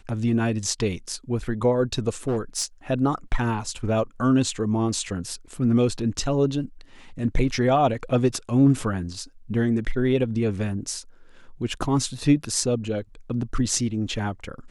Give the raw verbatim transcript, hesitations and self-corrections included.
of the United States with regard to the forts had not passed without earnest remonstrance from the most intelligent and patriotic of its own friends during the period of the events which constitute the subject of the preceding chapter.